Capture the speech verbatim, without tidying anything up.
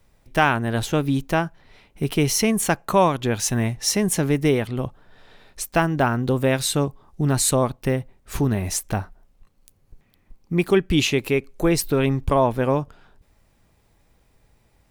nella sua vita e che senza accorgersene, senza vederlo, sta andando verso una sorte funesta. Mi colpisce che questo rimprovero